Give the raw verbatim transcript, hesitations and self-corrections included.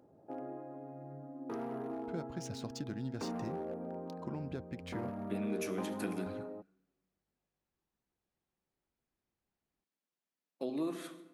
Peu après sa sortie de l'université, Columbia Pictures Benim de çok acıktırdı. Olur.